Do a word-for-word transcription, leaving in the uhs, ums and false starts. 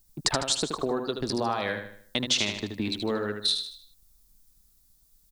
He touched the chords of his lyre and chanted these words.